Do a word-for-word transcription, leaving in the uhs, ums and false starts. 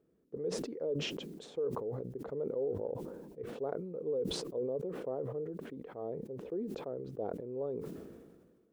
The misty-edged circle had become an oval, a flattened ellipse another five hundred feet high and three times that in length.